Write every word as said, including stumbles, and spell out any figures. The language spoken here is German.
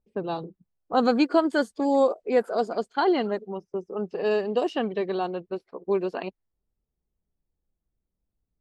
lang. Aber wie kommt es, dass du jetzt aus Australien weg musstest und äh, in Deutschland wieder gelandet bist, obwohl du es eigentlich